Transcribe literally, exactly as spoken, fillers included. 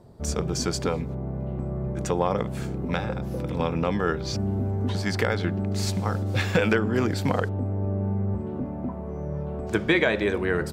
of the system. It's a lot of math and a lot of numbers. Because these guys are smart, and they're really smart. The big idea that we were